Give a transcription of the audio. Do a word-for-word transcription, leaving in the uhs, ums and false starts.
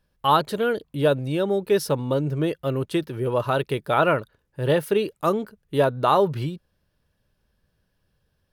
आचरण या नियमों के संबंध में अनुचित व्यवहार के कारण रेफ़री अंक या दाव भी